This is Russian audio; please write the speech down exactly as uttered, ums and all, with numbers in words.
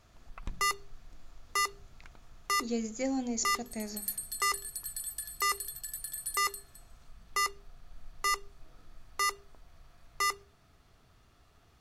Я сделана из протезов.